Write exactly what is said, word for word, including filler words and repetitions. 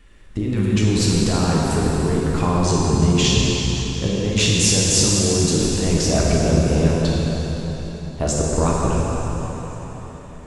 The individuals who died for the great cause of the nation, and the nation said some words of thanks after them, and, as the prophet